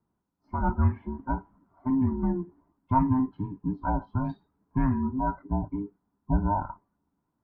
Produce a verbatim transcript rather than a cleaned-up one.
Celebration of Halloween. January eighteenth is also very remarkable day overall.